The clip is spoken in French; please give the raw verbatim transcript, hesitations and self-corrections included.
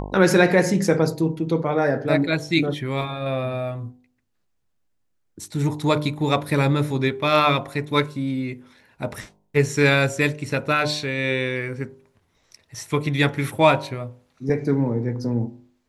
Non, mais c'est la classique, ça passe tout, tout le temps par là. Il y a plein La de... classique, tu vois. euh, C'est toujours toi qui cours après la meuf au départ, après toi qui... Après, c'est c'est elle qui s'attache et c'est c'est toi qui deviens plus froid, tu vois. Exactement, exactement.